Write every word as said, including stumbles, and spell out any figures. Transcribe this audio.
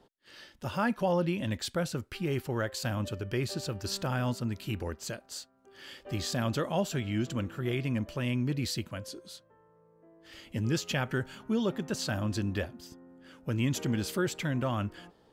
The high quality and expressive P A four X sounds are the basis of the styles and the keyboard sets. These sounds are also used when creating and playing MIDI sequences. In this chapter, we'll look at the sounds in depth. When the instrument is first turned on,